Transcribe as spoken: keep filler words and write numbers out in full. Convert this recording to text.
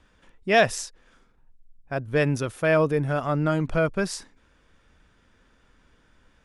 Yes. Had Venza failed in her unknown purpose?